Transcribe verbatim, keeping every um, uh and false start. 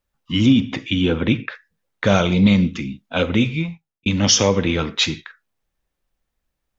Llit i abric, que alimenti, abrigui i no sobri el xic.